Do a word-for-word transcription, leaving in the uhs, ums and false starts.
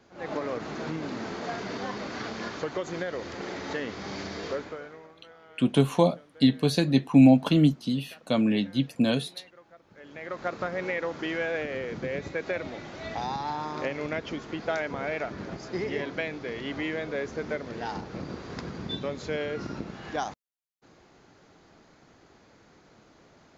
De color. Soy cocinero. Sí. Toutefois, il possède des poumons primitifs comme les dipneustes. El negro cartagenero vive de, de este termo. Ah. En una chuspita de madera. Sí. Y él vende y viven de este termo. Ya. Entonces, ya.